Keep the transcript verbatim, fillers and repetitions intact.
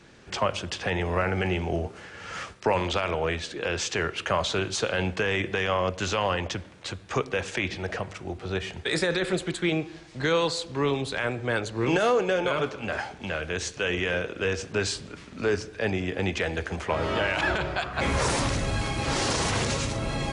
Types of titanium or aluminium or bronze alloys, uh, stirrups, casters, and they, they are designed to, to put their feet in a comfortable position. Is there a difference between girls' brooms and men's brooms? No, no, no, no, no. no there's, they, uh, there's, there's, there's any, any gender can fly. Yeah, yeah.